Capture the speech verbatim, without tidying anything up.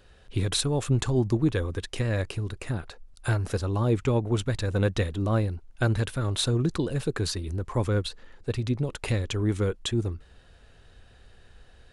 He had so often told the widow that care killed a cat, and that a live dog was better than a dead lion, and had found so little efficacy in the proverbs that he did not care to revert to them.